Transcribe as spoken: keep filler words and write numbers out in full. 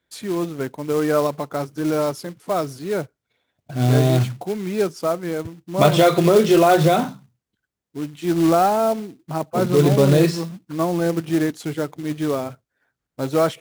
delicioso, velho. Quando eu ia lá pra casa dele, ela sempre fazia. Ah. E a gente comia, sabe? Mano, mas já comeu o de lá já? O de lá, rapaz, o eu não lembro, não lembro direito se eu já comi de lá. Mas eu acho